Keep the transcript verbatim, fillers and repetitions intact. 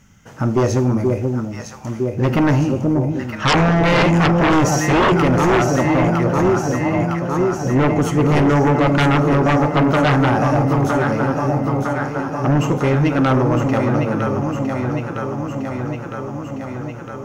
हम भी ऐसे घूमेंगे, लेकिन नहीं, हमने अपने शरीर के लोग कुछ भी कहें, लोगों का कहना, लोगों का कम तो रहना है, हम उसको कह नहीं करना, लोगों से क्या नहीं करना, लोगों से क्या नहीं करना, लोगों से क्या नहीं करना, लोगों से क्या नहीं करना।